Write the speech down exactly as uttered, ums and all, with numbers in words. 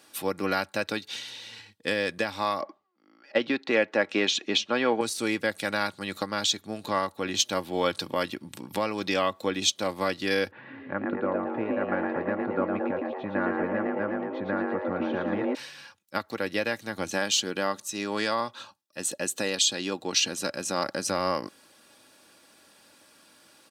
fordulat. Tehát, hogy de ha együtt éltek, és, és nagyon hosszú éveken át mondjuk a másik munkaalkoholista volt, vagy valódi alkoholista, vagy nem tudom, félrement, vagy nem tudom, miket csinált, vagy nem, nem csinált otthon semmit, akkor a gyereknek az első reakciója, ez, ez teljesen jogos, ez a, ez a, ez a